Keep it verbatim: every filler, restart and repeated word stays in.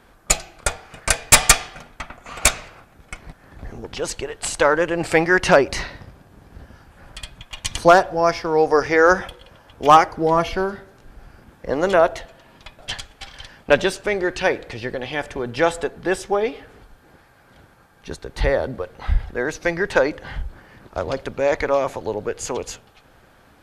And we'll just get it started and finger tight. Flat washer over here, lock washer in the nut. Now just finger tight, because you're going to have to adjust it this way. Just a tad, but there's finger tight. I like to back it off a little bit so it's